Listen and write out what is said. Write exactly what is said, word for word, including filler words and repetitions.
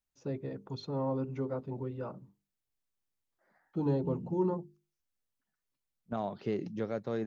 sai che possono aver giocato in quegli anni. Tu ne hai Mm. qualcuno? No, che giocatori